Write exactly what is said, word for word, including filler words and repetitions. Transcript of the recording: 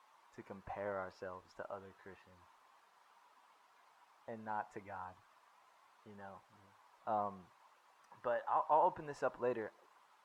to compare ourselves to other Christians and not to God, you know. Mm-hmm. Um, but I'll, I'll open this up later.